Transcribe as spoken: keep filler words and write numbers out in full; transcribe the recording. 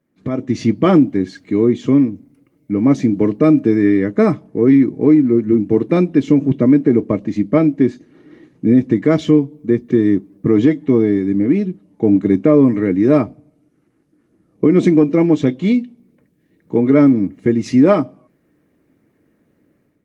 participantes, que hoy son lo más importante de acá. Hoy, hoy lo, lo importante son justamente los participantes, en este caso, de este proyecto de, de MEVIR, concretado en realidad. Hoy nos encontramos aquí con gran felicidad,